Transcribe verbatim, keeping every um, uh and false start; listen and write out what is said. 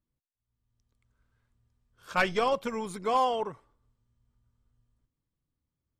خیاط روزگار